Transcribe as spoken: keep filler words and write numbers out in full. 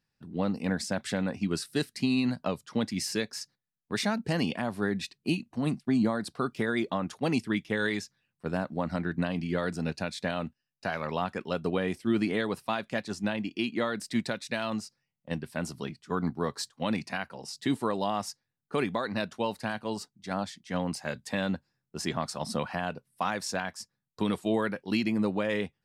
one interception. He was fifteen of twenty-six. Rashad Penny averaged eight point three yards per carry on twenty-three carries for that one hundred ninety yards and a touchdown. Tyler Lockett led the way through the air with five catches, ninety-eight yards, two touchdowns. And defensively, Jordan Brooks, twenty tackles, two for a loss. Cody Barton had twelve tackles. Josh Jones had ten. The Seahawks also had five sacks. Poona Ford leading the way